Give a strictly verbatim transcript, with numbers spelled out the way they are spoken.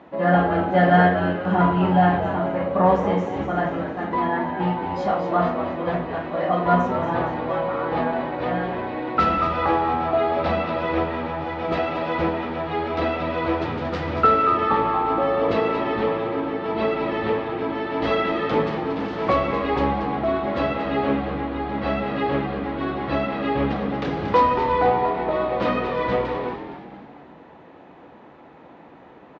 dalam menjalani kehamilan sampai proses melahirkannya nanti, insyaallah dimudahkan oleh Allah Subhanahu wa taala.